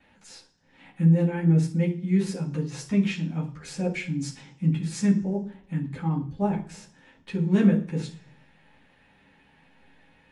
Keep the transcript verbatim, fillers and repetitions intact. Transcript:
And then I must make use of the distinction of perceptions into simple and complex to limit this